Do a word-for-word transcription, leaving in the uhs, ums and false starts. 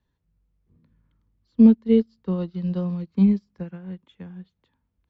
смотреть сто один далматинец вторая часть